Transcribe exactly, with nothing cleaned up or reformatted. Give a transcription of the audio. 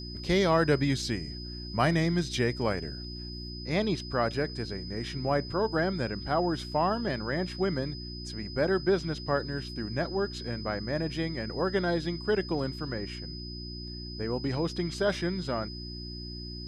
K R W C. My name is Jake Leiter. Annie's Project is a nationwide program that empowers farm and ranch women to be better business partners through networks and by managing and organizing critical information. They will be hosting sessions on